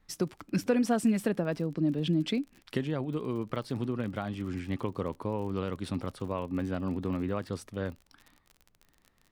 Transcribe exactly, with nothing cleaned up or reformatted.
s ktorým sa asi nestretávate úplne bežne, či? Keďže ja hudo- pracujem v hudobnej branži už niekoľko rokov, dlhé roky som pracoval v medzinárodnom hudobnom vydavateľstve,